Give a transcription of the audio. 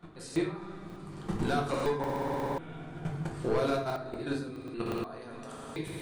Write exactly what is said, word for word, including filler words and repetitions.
كثيرة لا تضر ولا يلزم من رأيها التخفيف